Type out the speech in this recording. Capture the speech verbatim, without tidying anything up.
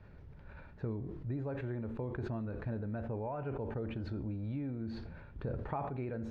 So these lectures are going to focus on the kind of the methodological approaches that we use to propagate